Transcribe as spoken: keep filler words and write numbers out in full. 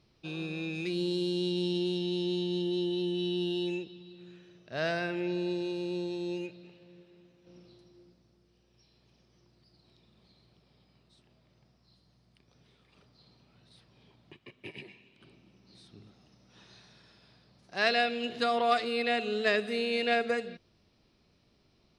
آمين. ألم تر إلى الذين بدلوا